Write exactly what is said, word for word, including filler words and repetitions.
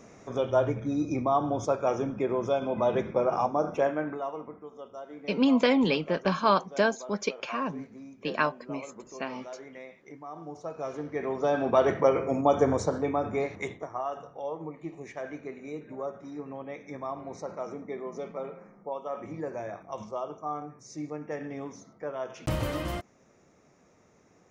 It means only that the heart does what it can, the alchemist said. Afzal Khan, C one ten News, Karachi.